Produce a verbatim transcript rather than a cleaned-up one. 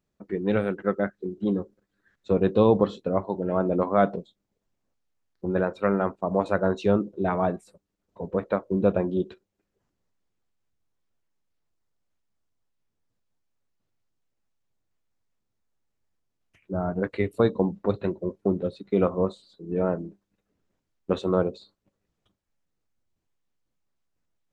los pioneros del rock argentino, sobre todo por su trabajo con la banda Los Gatos, donde lanzaron la famosa canción La Balsa, compuesta junto a Tanguito. Claro, es que fue compuesta en conjunto, así que los dos se llevan los honores.